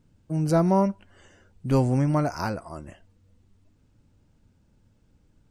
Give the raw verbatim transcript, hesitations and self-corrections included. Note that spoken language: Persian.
اون زمان، دومی مال الانه.